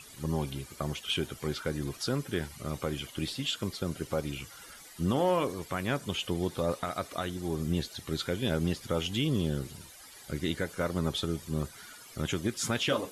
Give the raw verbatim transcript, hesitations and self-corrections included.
многие, потому что все это происходило в центре Парижа, в туристическом центре Парижа. Но понятно, что вот о, о, о его месте происхождения, о месте рождения, и как Кармен абсолютно четко говорит, сначала